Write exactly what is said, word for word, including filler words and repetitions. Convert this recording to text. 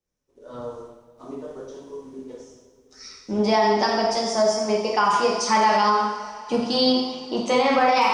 अमिताभ बच्चन को मुझे अमिताभ बच्चन सर से मिलके काफी अच्छा लगा, क्योंकि इतने बड़े